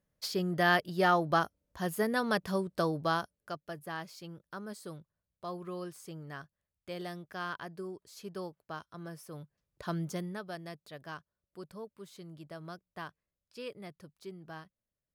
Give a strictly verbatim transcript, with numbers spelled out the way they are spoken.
ꯁꯤꯡꯗ ꯌꯥꯎꯕ ꯐꯖꯅ ꯃꯊꯧ ꯇꯧꯕ ꯀꯄꯖꯁꯤꯡ ꯑꯃꯁꯨꯡ ꯄꯧꯔꯣꯜꯁꯤꯡꯅ ꯇꯦꯂꯪꯀꯥ ꯑꯗꯨ ꯁꯤꯗꯣꯛꯄ ꯑꯃꯁꯨꯡ ꯊꯝꯖꯟꯅꯕ ꯅꯠꯇ꯭ꯔꯒ ꯄꯨꯊꯣꯛ ꯄꯨꯁꯤꯟꯒꯤꯗꯃꯛꯇ ꯆꯦꯠꯅ ꯊꯨꯞꯆꯤꯟꯕ